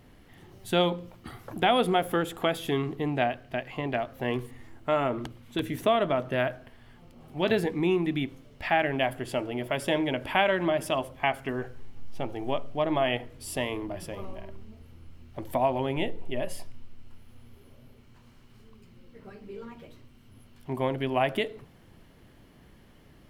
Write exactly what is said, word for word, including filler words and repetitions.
So that was my first question in that, that handout thing. Um, so if you've thought about that, what does it mean to be patterned after something? If I say I'm going to pattern myself after something, what, what am I saying by saying that? I'm following it, yes. You're going to be like it. I'm going to be like it.